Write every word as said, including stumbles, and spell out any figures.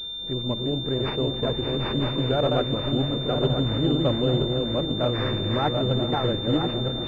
Temos uma compreensão que é preciso cuidar a máquina pública, reduzir o tamanho das máquinas administrativas,